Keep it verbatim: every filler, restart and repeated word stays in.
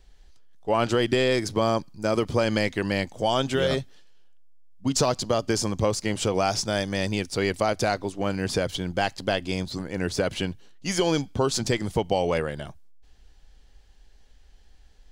Quandre Diggs, bump. Another playmaker, man. Quandre, yeah. we talked about this on the postgame show last night, man. He had so he had five tackles, one interception, back-to-back games with an interception. He's the only person taking the football away right now.